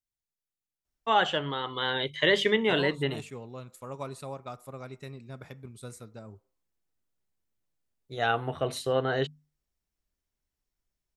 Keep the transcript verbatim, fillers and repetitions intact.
اه عشان ما ما يتحرقش مني ولا ايه خلاص الدنيا؟ ماشي والله، نتفرجوا عليه سوا، ارجع اتفرج عليه تاني لان انا بحب المسلسل ده قوي. يا عم خلصانه.